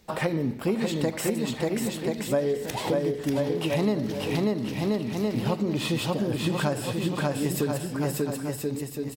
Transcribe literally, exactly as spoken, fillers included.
keinen Predigtext, Text, Text, Text, weil, weil die weil kennen, kennen, kennen, kennen, die Hirtengeschichte, Lukas, Lukas, Jesus, Jesus, Jesus, Jesus,